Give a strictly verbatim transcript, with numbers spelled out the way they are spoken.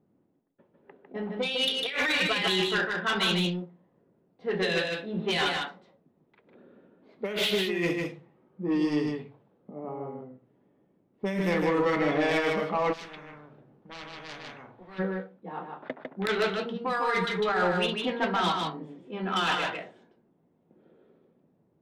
And thank everybody for coming to the event. Especially the uh, thing that we're going to have out. We're, yeah, we're looking forward to our week in the mountains in August.